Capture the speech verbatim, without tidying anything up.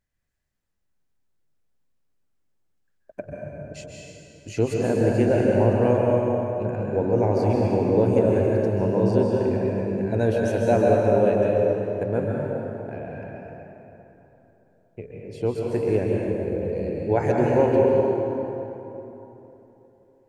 ش- شفت قبل كده مرة. لا والله العظيم، والله أنا شفت المناظر، يعني أنا مش مصدقها لغاية دلوقتي. تمام. آه، شفت يعني آه، واحد ومراته.